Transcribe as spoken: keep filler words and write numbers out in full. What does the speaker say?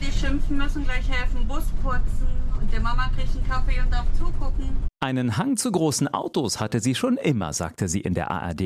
Die schimpfen müssen, gleich helfen, Bus putzen und der Mama kriegt einen Kaffee und darf zugucken. Einen Hang zu großen Autos hatte sie schon immer, sagte sie in der A R D.